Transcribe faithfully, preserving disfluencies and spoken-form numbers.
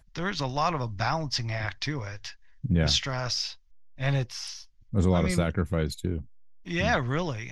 there's a lot of a balancing act to it. Yeah. The stress, and it's there's a lot I of mean, sacrifice too. Yeah, really.